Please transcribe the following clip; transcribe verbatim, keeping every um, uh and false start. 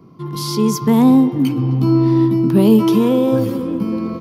She's been breaking